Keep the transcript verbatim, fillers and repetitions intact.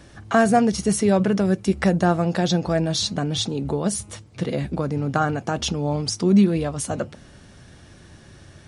A znam da ćete se i obradovati kada vam kažem ko je naš današnji gost pre godinu dana tačno u ovom studiju i evo sada